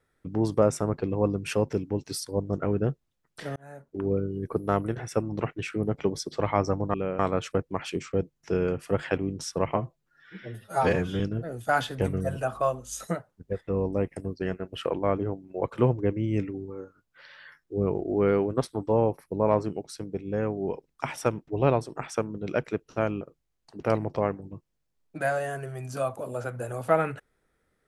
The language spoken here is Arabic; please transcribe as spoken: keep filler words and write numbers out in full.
البوص بقى سمك اللي هو اللي مشاط البلطي الصغنن قوي ده. تمام. وكنا عاملين حسابنا نروح نشوي وناكله، بس بصراحة عزمونا على على شوية محشي وشوية آه، فراخ حلوين الصراحة. ما ينفعش بأمانة. ما ينفعش كانوا الدجال ده خالص. بجد والله كانوا زي يعني ما شاء الله عليهم، وأكلهم جميل و... و... و... وناس نضاف والله العظيم، أقسم بالله، وأحسن والله العظيم أحسن من الأكل بتاع ال... بتاع المطاعم والله. ده يعني من ذوقك والله، صدقني هو فعلا